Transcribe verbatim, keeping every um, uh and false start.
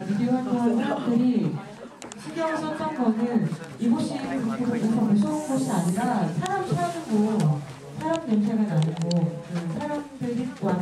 미디어 활동하는 사람들이 신경을 썼던 거는 이곳이 그렇게 무서운 곳이 아니라 사람 사는 곳, 사람 냄새가 나는 곳, 그 사람들이